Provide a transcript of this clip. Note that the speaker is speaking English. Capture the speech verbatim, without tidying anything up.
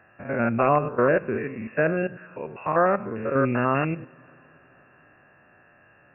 And Bob Brett, fifty-seven, O'Hara, thirty-nine.